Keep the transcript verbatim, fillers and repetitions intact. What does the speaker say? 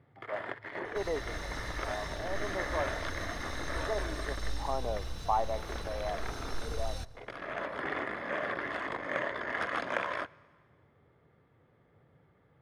It isn't. Um, and then there's like, there's going to be just a ton of five X S A X, eight X.